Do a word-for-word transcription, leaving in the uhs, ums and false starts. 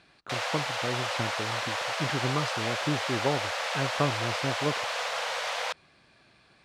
Confronted by his temper and beaten into the muscle of Bruce revolver, I found myself looking.